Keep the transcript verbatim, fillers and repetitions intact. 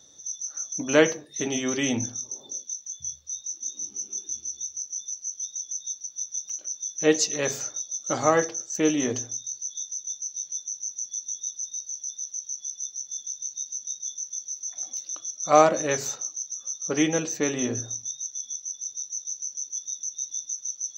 blood in urine, H F, a heart failure, R F, renal failure,